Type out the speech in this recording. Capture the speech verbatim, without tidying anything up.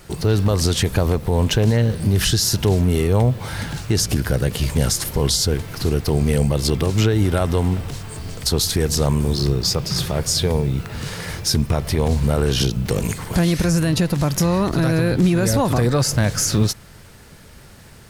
To jest bardzo ciekawe połączenie. Nie wszyscy to umieją. Jest kilka takich miast w Polsce, które to umieją bardzo dobrze i Radom, co stwierdzam z satysfakcją i sympatią, należy do nich właśnie. Panie prezydencie, to bardzo e, miłe ja słowa. Tutaj rosnę jak